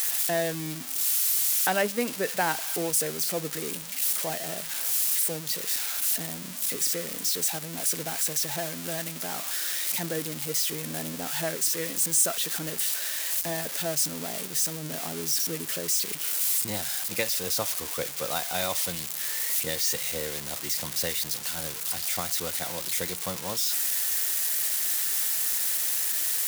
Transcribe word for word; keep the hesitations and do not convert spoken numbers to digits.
Um, and I think that that also was probably quite a formative um, experience, just having that sort of access to her and learning about Cambodian history and learning about her experience in such a kind of uh, personal way with someone that I was really close to. Yeah, it gets philosophical quick, but like, I often, you know, sit here and have these conversations and kind of, I try to work out what the trigger point was.